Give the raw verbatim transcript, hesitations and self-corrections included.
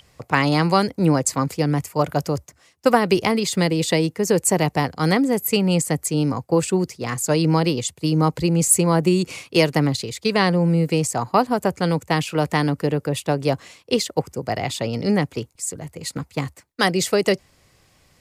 A pályán nyolcvan filmet forgatott. További elismerései között szerepel a Nemzetszínésze cím, a Kossuth, Jászai Mari és Prima Primissima díj, érdemes és kiváló művész, a Halhatatlanok Társulatának örökös tagja, és október elsején ünnepli születésnapját. Már is folytatjuk.